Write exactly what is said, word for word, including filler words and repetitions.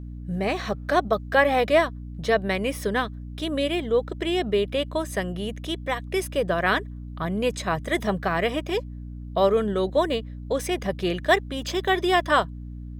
मैं हक्का बक्का रह गया जब मैंने सुना कि मेरे लोकप्रिय बेटे को संगीत की प्रैक्टिस के दौरान अन्य छात्र धमका रहे थे और उन लोगों ने उसे धकेल कर पीछे कर दिया था।